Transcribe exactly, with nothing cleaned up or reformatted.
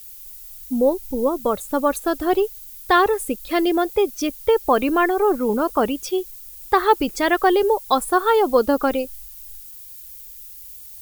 ମୋ ପୁଅ ବର୍ଷ ବର୍ଷ ଧରି ତାର ଶିକ୍ଷା ନିମନ୍ତେ ଯେତେ ପରିମାଣର ଋଣ କରିଛି, ତାହା ବିଚାର କଲେ ମୁଁ ଅସହାୟ ବୋଧ କରେ।